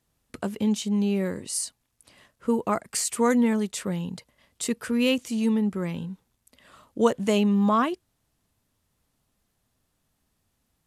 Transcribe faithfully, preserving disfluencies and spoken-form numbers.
of engineers who are extraordinarily trained to create the human brain, what they might